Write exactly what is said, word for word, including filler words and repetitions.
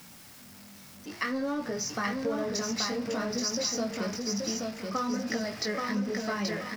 The analogous bipolar junction transistor circuit would be common collector amplifier.